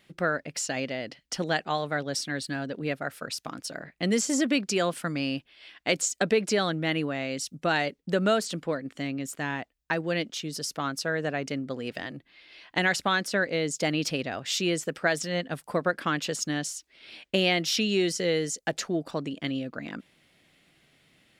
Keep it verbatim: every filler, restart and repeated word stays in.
super excited to let all of our listeners know that we have our first sponsor. And this is a big deal for me. It's a big deal in many ways, but the most important thing is that I wouldn't choose a sponsor that I didn't believe in. And our sponsor is Denny Tato. She is the president of Corporate Consciousness, and she uses a tool called the Enneagram.